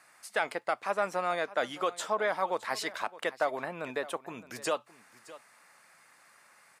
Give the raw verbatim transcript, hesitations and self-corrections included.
치지 않겠다, 파산 선언하겠다, 파산 이거 철회하고 다시 갚겠다고는 했는데 조금 늦었